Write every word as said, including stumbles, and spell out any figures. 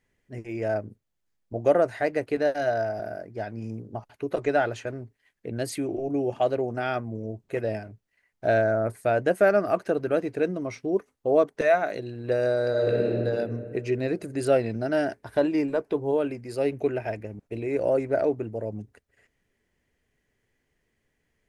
هي مجرد حاجة كده، يعني محطوطة كده علشان الناس يقولوا حاضر ونعم وكده يعني. آه فده فعلا اكتر دلوقتي ترند مشهور، هو بتاع الجينيريتيف ديزاين، ان انا اخلي اللابتوب هو اللي ديزاين كل حاجة بالاي اي بقى وبالبرامج.